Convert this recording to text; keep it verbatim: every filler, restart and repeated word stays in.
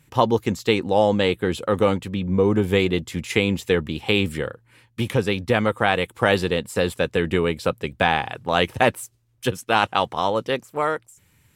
public and state lawmakers are going to be motivated to change their behavior because a Democratic president says that they're doing something bad. Like, that's just not how politics works.